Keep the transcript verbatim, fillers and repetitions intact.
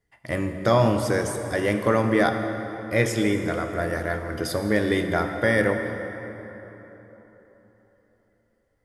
Entonces, allá en Colombia es linda la playa, realmente son bien lindas, pero